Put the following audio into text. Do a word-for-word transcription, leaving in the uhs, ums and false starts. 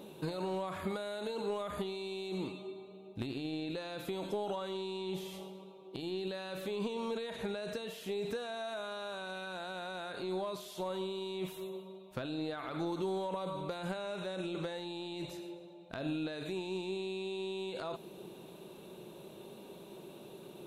الرحمن الرحيم لإيلاف قريش إيلافهم رحلة الشتاء والصيف فليعبدوا رب هذا البيت الذي